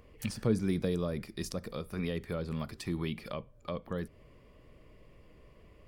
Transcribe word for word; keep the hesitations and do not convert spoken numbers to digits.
And supposedly they like it's like I think the A P I is on like a two week up, upgrade.